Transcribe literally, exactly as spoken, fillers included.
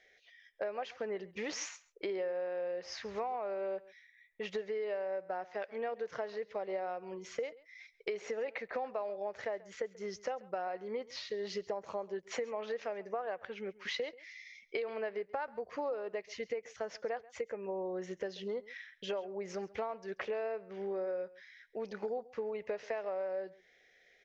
Euh, moi, je prenais le bus et euh, souvent, euh, je devais euh, bah, faire une heure de trajet pour aller à mon lycée. Et c'est vrai que quand bah, on rentrait à dix-sept dix-huit heures, bah, limite, j'étais en train de manger, faire mes devoirs et après, je me couchais. Et on n'avait pas beaucoup euh, d'activités extrascolaires, tu sais, comme aux États-Unis, genre où ils ont plein de clubs ou, euh, ou de groupes où ils peuvent faire euh,